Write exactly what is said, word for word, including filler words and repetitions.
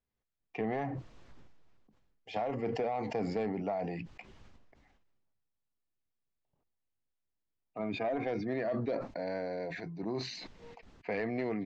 كيمياء. مش عارف بتقع انت ازاي بالله عليك. انا مش عارف يا زميلي ابدا آه في الدروس، فاهمني؟